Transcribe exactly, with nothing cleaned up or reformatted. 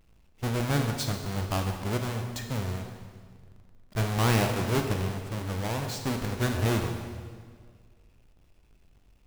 He remembered something about a glittering tomb, and Maya awakening from her long sleep in Grim Haven.